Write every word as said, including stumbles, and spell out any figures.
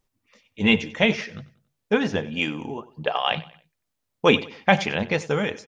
In education, there is no you and I. Wait, actually, I guess there is.